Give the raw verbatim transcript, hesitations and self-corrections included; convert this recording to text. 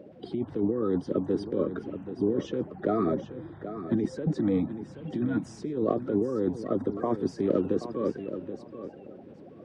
keep the words of this book, worship God. And he said to me, do not seal up the words of the prophecy of this book.